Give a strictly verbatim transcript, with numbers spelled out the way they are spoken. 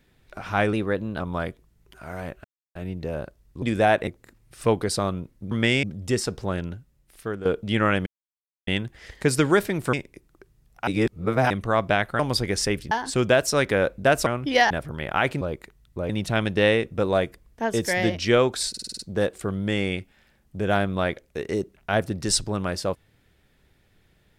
highly written, I'm like, all right, I need to do that and focus on main discipline for the, do you know what I mean? Because the riffing for me, I get improv background, almost like a safety. Yeah. So that's like a, that's yeah. for me. I can like, like any time of day, but like, that's it's great. The jokes that for me, that I'm like, it, I have to discipline myself.